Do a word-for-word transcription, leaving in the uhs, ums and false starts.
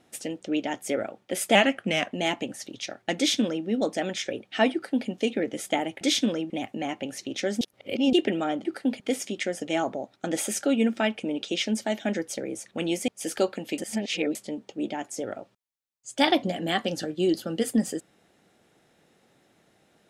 in three point zero, the static N A T mappings feature. Additionally, we will demonstrate how you can configure the static additionally N A T mappings features. Keep in mind that you can this feature is available on the Cisco Unified Communications five hundred series when using Cisco Config in three point zero. Static N A T mappings are used when businesses